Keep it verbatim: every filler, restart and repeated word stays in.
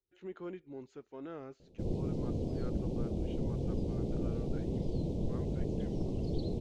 فکر میکنید منصفانه است که بار مسئولیت را بر دوش مصرف کننده قرار دهیم؟ من فکر نمی‌کنم.